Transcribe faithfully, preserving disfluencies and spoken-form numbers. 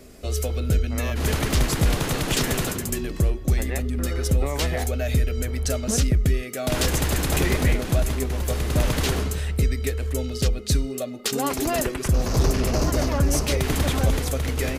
For a living there, baby, we still up trill every minute broke way. When you niggas no fair, when I hit them every time I see it big, I don't hesitate. Ain't nobody give a fuck about a fool. Either get diplomas of a tool, I'm a cool. When my niggas no cool, I'm running this cage. You fuckers fucking gang.